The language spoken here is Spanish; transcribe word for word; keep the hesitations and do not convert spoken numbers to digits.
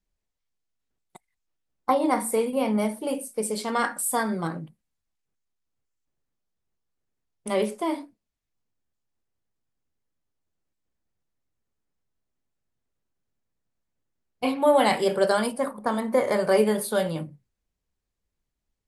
Hay una serie en Netflix que se llama Sandman. ¿La viste? Es muy buena y el protagonista es justamente el rey del sueño.